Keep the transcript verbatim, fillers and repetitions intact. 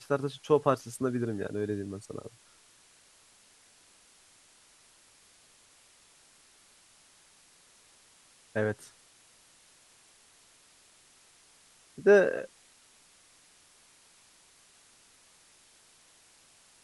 Beşiktaş'ın çoğu parçasında bilirim yani öyle diyeyim ben sana abi. Evet. Bir de